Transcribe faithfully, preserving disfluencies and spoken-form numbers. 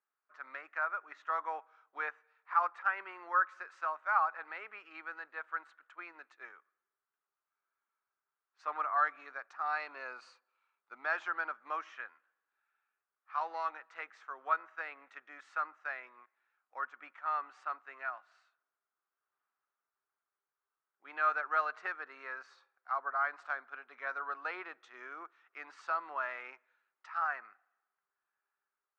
to make of it. We struggle with how timing works itself out, and maybe even the difference between the two. Some would argue that time is the measurement of motion, how long it takes for one thing to do something or to become something else. We know that relativity, as Albert Einstein put it together, related to, in some way, time.